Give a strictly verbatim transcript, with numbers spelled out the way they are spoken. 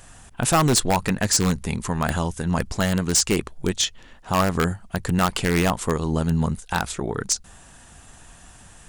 I found this walk an excellent thing for my health and my plan of escape, which, however, I could not carry out for eleven months afterwards.